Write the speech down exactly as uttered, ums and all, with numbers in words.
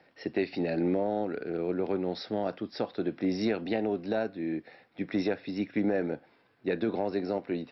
C'était finalement le, le renoncement à toutes sortes de plaisirs, bien au-delà du, du plaisir physique lui-même. Il y a deux grands exemples littéraires.